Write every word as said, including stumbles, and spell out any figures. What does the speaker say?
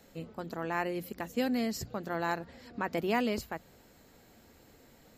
controlar edificaciones, controlar materiales.